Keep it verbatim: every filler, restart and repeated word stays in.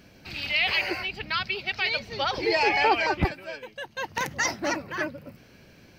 Need it. I just need to not be hit by the boat. Yeah,